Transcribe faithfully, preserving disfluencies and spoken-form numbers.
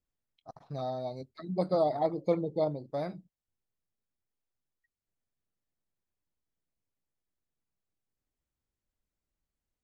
احنا يعني الكلام ده كده قعد الترم كامل، فاهم؟